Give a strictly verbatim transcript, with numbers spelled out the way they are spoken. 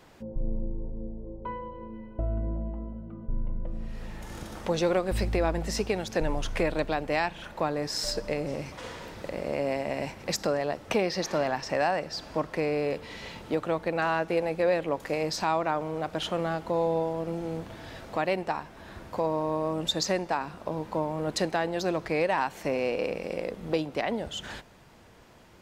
Pues yo creo que efectivamente sí que nos tenemos que replantear cuál es eh, eh, esto de la, qué es esto de las edades, porque yo creo que nada tiene que ver lo que es ahora una persona con cuarenta, con sesenta o con ochenta años de lo que era hace veinte años.